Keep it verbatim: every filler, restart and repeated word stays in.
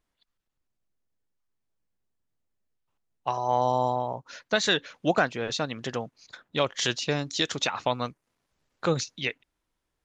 哦，但是我感觉像你们这种要直接接触甲方的，更也